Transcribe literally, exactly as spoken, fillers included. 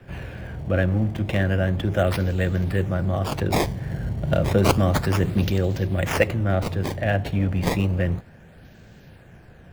But I moved to Canada in two thousand eleven, did my master's, uh, first master's at McGill, did my second master's at U B C in Vancouver.